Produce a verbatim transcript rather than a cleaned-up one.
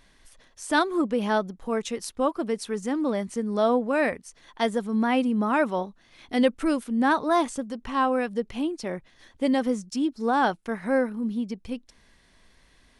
Some who beheld the portrait spoke of its resemblance in low words, as of a mighty marvel, and a proof not less of the power of the painter than of his deep love for her whom he depicted.